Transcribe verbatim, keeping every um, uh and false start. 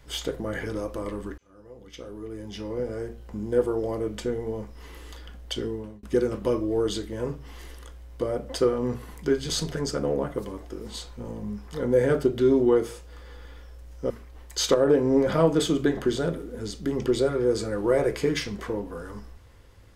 stick my head up out of retirement, which I really enjoy. I never wanted to uh, to get into bug wars again, but um, there's just some things I don't like about this, um, and they have to do with uh, starting how this was being presented as being presented as an eradication program.